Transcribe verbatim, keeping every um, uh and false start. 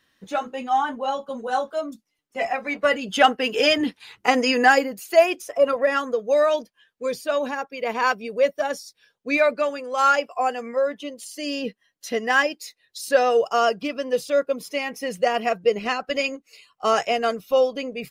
Jumping on, welcome, welcome to everybody jumping in and the United States and around the world. We're so happy to have you with us. We are going live on emergency tonight. So uh, given the circumstances that have been happening uh, and unfolding before